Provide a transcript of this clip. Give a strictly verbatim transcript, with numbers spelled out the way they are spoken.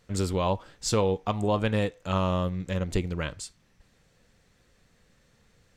as well. So I'm loving it, um, and I'm taking the Rams.